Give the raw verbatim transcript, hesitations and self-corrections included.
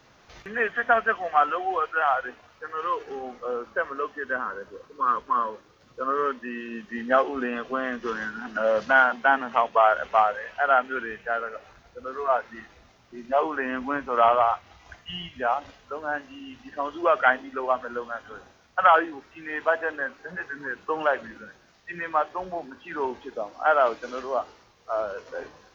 ဒီနေ့စစ်တောက်ချက်ကောင်မှာလုပ်ဖို့အတွက်ဟာကျွန်တော်တို့ဟိုဆက်မလုပ်ဖြစ်တဲ့ဟာတွေပေါ့ဥပမာဥပမာကျွန်တော်တို့ဒီဒီမြောက်ဥလင်းကွင်းဆိုရင်တန်တန်နှောင်းပါပါတယ်အဲ့ဒါမျိုးတွေကြားတော့ကျွန်တော်တို့ကဒီဒီမြောက်ဥလင်းကွင်းဆိုတာကကြီးကြာလုပ်ငန်းကြီးဒီထောင်စုကဂိုင်းပြီးလုပ်ရမယ့်လုပ်ငန်းဆိုရင်အဲ့ဒါကြီးကိုပြည်နယ်ဘတ်ဂျက်နဲ့တစ်နှစ်တစ်နှစ်သုံးလိုက်ပြီးဆိုရင်ပြည်နယ်မှာသုံးဖို့မရှိတော့ဘူးဖြစ်သွားမှာအဲ့ဒါကိုကျွန်တော်တို့ကအဲ